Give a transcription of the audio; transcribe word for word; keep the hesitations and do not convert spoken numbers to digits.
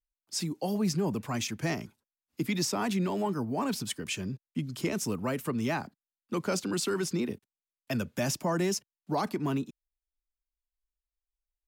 so you always know the price you're paying. If you decide you no longer want a subscription, you can cancel it right from the app. No customer service needed. And the best part is, Rocket Money